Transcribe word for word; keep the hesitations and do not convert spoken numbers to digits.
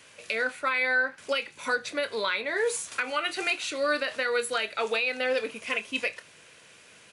air fryer like parchment liners. I wanted to make sure that there was like a way in there that we could kind of keep it